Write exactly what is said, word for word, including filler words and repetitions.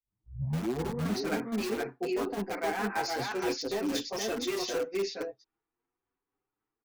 I pot encarregar assessors externs o servir